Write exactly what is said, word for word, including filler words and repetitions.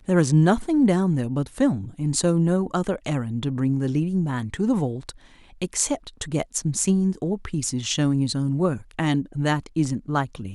There is nothing down there but film, and so no other errand to bring the leading man to the vault except to get some scenes or pieces showing his own work, and that isn't likely.